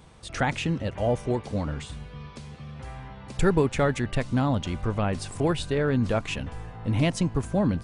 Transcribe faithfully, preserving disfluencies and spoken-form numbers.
traction at all four corners. Turbocharger technology provides forced air induction, enhancing performance